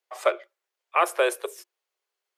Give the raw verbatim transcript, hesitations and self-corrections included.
fel. Asta este